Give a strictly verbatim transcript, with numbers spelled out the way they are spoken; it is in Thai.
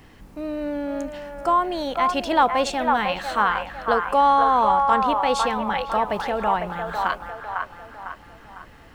อืมก็มีอาทิตย์ที่เราไปเชียงใหม่ค่ะแล้วก็ตอนที่ไปเชียงใหม่ก็ไปเที่ยวดอยมาค่ะ